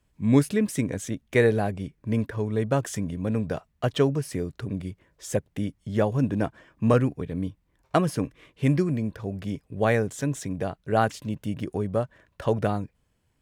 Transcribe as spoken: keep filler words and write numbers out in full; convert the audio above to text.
ꯃꯨꯁꯂꯤꯝꯁꯤꯡ ꯑꯁꯤ ꯀꯦꯔꯂꯥꯒꯤ ꯅꯤꯡꯊꯧ ꯂꯩꯕꯥꯛꯁꯤꯡꯒꯤ ꯃꯅꯨꯡꯗ ꯑꯆꯧꯕ ꯁꯦꯜ ꯊꯨꯝꯒꯤ ꯁꯛꯇꯤ ꯌꯥꯎꯍꯟꯗꯨꯅ ꯃꯔꯨ ꯑꯣꯏꯔꯝꯃꯤ ꯑꯃꯁꯨꯡ ꯍꯤꯟꯗꯨ ꯅꯤꯡꯊꯧꯒꯤ ꯋꯥꯌꯦꯜꯁꯪꯁꯤꯡꯗ ꯔꯥꯖꯅꯤꯇꯤꯒꯤ ꯑꯣꯏꯕ ꯊꯧꯗꯥꯡ